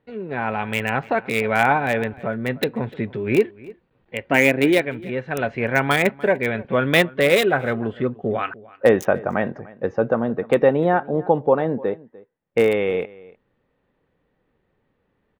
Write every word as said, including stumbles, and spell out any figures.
a la amenaza que va a eventualmente constituir esta guerrilla que empieza en la Sierra Maestra, que eventualmente es la Revolución Cubana. Exactamente, exactamente. Que tenía un componente eh,